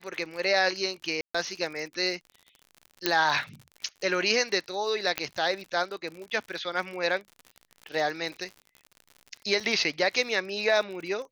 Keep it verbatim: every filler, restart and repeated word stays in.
porque muere alguien que es básicamente la, el origen de todo y la que está evitando que muchas personas mueran realmente. Y él dice, ya que mi amiga murió,